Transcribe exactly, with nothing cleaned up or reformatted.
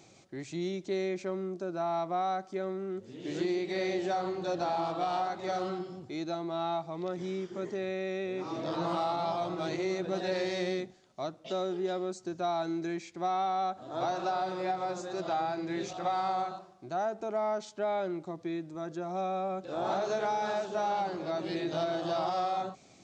ऋषिकेशं तदा वाक्यं ऋषिकेशं तदा वाक्यम् इदमाहमहीपते इदमाहमहीपते अत्तव्यवस्थितान् दृष्ट्वा अत्तव्यवस्थितान् दृष्ट्वा धृतराष्ट्रान् कपिध्वजः धृतराष्ट्रान् कपिध्वजः